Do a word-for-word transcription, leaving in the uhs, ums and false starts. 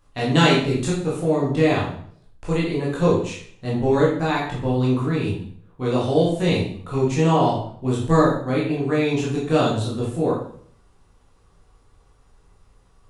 At night they took the form down, put it in a coach, and bore it back to Bowling Green, where the whole thing, coach and all, was burnt right in range of the guns of the fort.